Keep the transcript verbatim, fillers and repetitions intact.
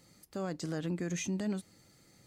Stoacıların görüşünden